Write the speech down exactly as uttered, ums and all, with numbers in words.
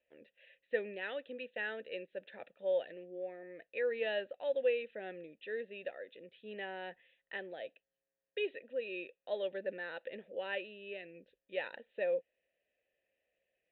So now it can be found in subtropical and warm areas all the way from New Jersey to Argentina and like basically all over the map in Hawaii and yeah, so